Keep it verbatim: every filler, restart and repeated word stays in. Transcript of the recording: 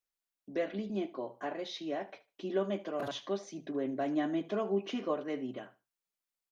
Berlineko harresiak kilometro asko zituen baina metro gutxi gorde dira.